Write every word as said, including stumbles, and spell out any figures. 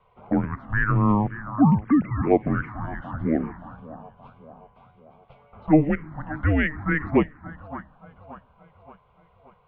So when, when you're doing things like